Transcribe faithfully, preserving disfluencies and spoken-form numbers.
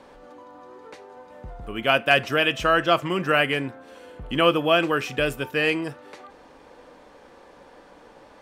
But we got that dreaded charge off Moondragon. You know, the one where she does the thing?